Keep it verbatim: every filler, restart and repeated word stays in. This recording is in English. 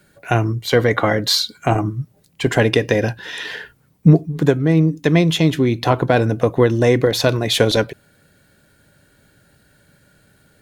um, survey cards um, to try to get data. The main the main change we talk about in the book, where labor suddenly shows up